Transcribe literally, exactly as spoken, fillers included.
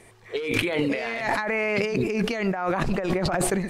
एक ही अंडे। अरे एक एक ही अंडा होगा अंकल के पास।